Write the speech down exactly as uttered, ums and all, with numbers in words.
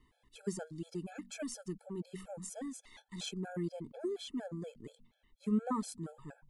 She was a leading actress of the Comédie Française, and she married an Englishman lately. You must know her.